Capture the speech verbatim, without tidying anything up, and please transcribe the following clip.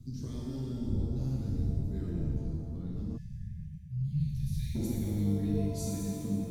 travel and whatnot, I'm very uncomfortable. Things that got me really excited from the